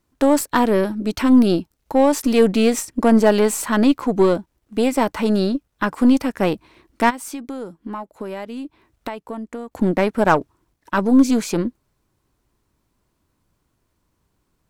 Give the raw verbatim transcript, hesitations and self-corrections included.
ट'स आरो बिथांनि कच लेउडिस गन्जालेज सानैखौबो बे जाथायनि आखुनि थाखाय गासिबो मावख'आरि ताइक्वन्ड' खुंथायफोराव आबुं जिउसिम